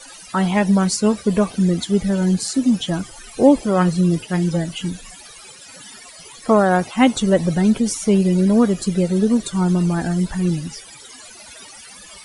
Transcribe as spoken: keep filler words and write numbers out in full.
I have myself the documents with her own signature authorizing the transaction. For I've had to let the bankers see them in order to get a little time on my own payments.